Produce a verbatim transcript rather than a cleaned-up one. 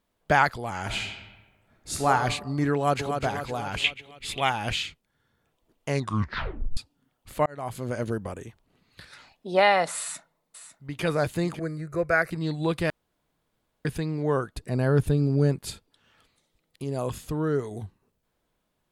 backlash slash meteorological backlash slash angry fired off of everybody. Yes. Because I think when you go back and you look at everything worked and everything went, you know, through,